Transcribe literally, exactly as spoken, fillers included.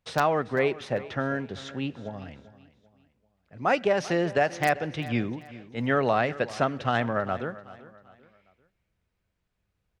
Sour grapes had turned to sweet wine. And my guess is that's happened to you in your life at some time or another.